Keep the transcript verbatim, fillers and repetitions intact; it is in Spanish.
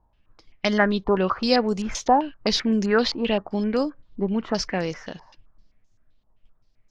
En la mitología budista es un dios iracundo de muchas cabezas.